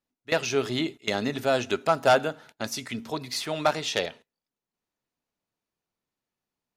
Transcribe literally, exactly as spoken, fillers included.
bergerie et un élevage de pintades ainsi qu'une production maraîchère.